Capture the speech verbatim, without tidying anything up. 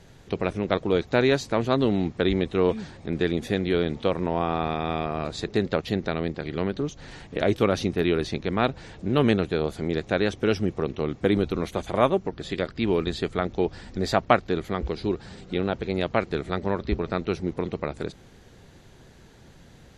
Para hacer un cálculo de hectáreas, estamos hablando de un perímetro del incendio de en torno a setenta, ochenta, noventa kilómetros. Eh, hay zonas interiores sin quemar, no menos de doce mil hectáreas, pero es muy pronto. El perímetro no está cerrado porque sigue activo en ese flanco, en esa parte del flanco sur y en una pequeña parte del flanco norte, y por tanto es muy pronto para hacer esto.